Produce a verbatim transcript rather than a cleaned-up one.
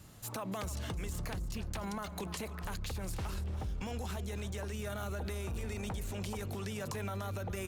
Stubborns, miskati tamako, take actions. ah, Mungu hajanijalia another day ili nijifungie kulia tena another day.